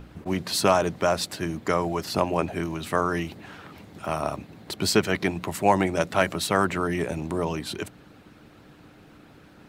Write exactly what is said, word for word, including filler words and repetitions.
We decided best to go with someone who was very uh, specific in performing that type of surgery and really if